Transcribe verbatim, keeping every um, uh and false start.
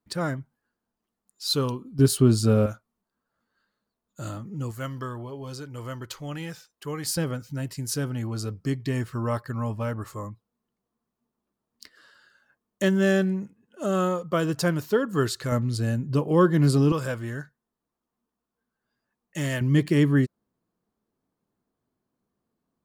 time. So this was uh, uh, November, what was it? November twentieth, twenty-seventh, nineteen seventy was a big day for rock and roll vibraphone. And then uh, by the time the third verse comes in, the organ is a little heavier. And Mick Avery